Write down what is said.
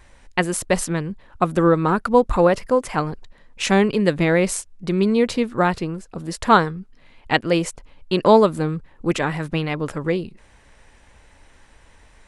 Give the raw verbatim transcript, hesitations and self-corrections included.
as a specimen of the remarkable poetical talent shown in the various diminutive writings of this time, at least in all of them which I have been able to read.